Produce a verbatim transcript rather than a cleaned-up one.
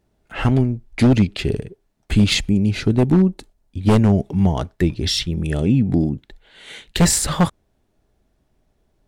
همون جوری که پیش بینی شده بود یه نوع ماده شیمیایی بود که ساخت